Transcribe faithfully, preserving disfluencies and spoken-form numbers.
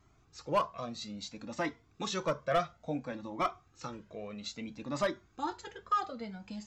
そこは安心してください。もしよかったら今回の動画参考にしてみてください。バーチャルカードでの決